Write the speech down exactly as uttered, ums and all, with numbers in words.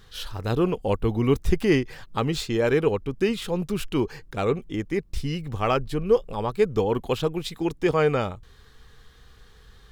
সাধারণ অটোগুলোর থেকে আমি শেয়ারের অটোতেই সন্তুষ্ট কারণ এতে ঠিক ভাড়ার জন্য আমাকে দর কষাকষি করতে হয় না।